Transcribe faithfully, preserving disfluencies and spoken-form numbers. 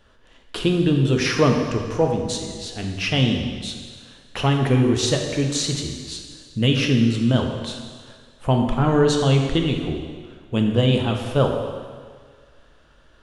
Kingdoms are shrunk to provinces and chains, clanco-receptored cities, nations melt from power's high pinnacle when they have felt